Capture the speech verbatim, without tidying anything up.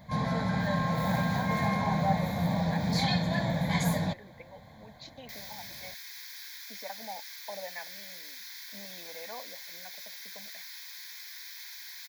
Tengo muchísimos, así que quisiera como ordenar mi, mi librero y hacer una cosa así como